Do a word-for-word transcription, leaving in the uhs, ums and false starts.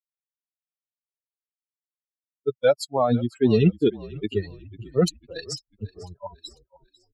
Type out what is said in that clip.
But that's why you created the game in the first place, to be honest.